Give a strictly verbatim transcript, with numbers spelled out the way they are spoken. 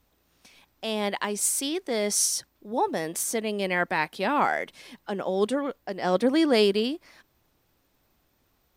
And I see this woman sitting in our backyard, an older, an elderly lady,